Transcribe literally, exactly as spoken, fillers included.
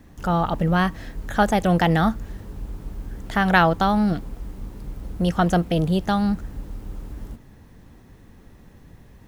ก็เอาเป็นว่าเข้าใจตรงกันเนาะทางเราต้องมีความจำเป็นที่ต้อง